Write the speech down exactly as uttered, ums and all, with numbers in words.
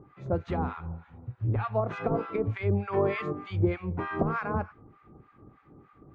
Săcea. Llavors cal que fem no estiguem parats.